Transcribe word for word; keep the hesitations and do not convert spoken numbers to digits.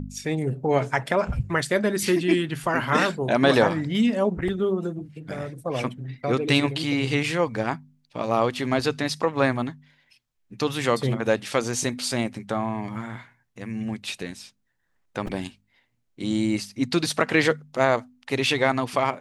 Sim, pô, aquela. Mas tem a D L C de, de Far Harbor, É a pô, melhor. ali é o brilho do, do, da- do Fallout, né? Aquela Eu D L C tenho ali é muito que boa. rejogar Fallout, mas eu tenho esse problema, né? Em todos os jogos, na Sim. verdade, de fazer cem por cento. Então, ah, é muito extenso também. E, e tudo isso pra querer, jo- pra querer chegar no Far,